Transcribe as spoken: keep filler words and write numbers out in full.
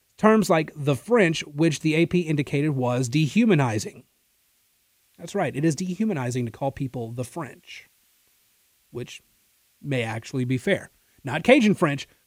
Terms like the French, which the A P indicated was dehumanizing. That's right, it is dehumanizing to call people the French, which may actually be fair. Not Cajun French,